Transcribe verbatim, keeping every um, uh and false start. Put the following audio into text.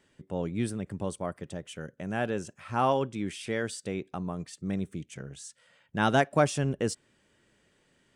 people using the composable architecture, and that is, how do you share state amongst many features? Now, that question is